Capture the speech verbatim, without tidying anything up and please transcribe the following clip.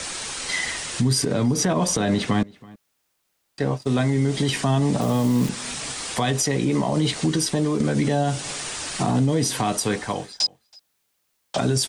Muss, äh, muss ja auch sein. Ich meine, ich meine, ja auch so lang wie möglich fahren, ähm, weil es ja eben auch nicht gut ist, wenn du immer wieder äh, neues Fahrzeug kaufst. Alles